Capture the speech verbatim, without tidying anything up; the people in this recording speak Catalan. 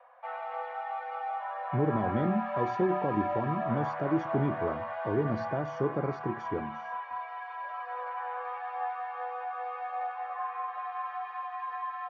Normalment, el seu codi font no està disponible, o ben està sota restriccions.